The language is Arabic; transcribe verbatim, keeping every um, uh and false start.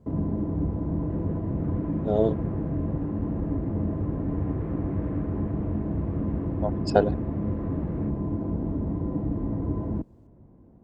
اه. سلام.